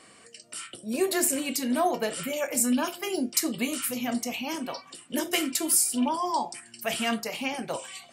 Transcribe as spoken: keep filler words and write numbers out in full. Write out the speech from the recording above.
You just need to know that there is nothing too big for him to handle, nothing too small for him to handle.